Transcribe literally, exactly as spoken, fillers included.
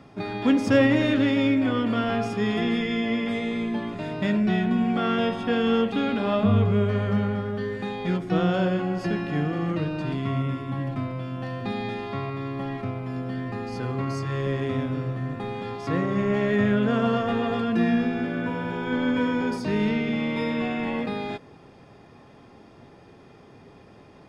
when sailing on my sea, and in my sheltered harbor you'll find security. So sail, sail a new sea.